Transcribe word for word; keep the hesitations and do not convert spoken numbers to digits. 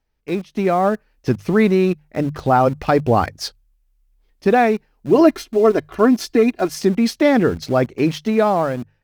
H D R to three D, and cloud pipelines. Today, we'll explore the current state of S M P I standards like H D R and